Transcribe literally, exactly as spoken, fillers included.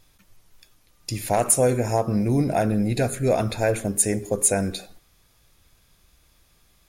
Die Fahrzeuge haben nun einen Niederfluranteil von zehn Prozent.